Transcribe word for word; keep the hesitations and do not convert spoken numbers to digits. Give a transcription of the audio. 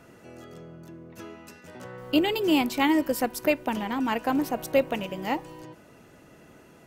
இன்னும் நீங்க என் சேனலுக்கு சப்ஸ்கிரைப் பண்ணலனா மறக்காம சப்ஸ்கிரைப் பண்ணிடுங்க.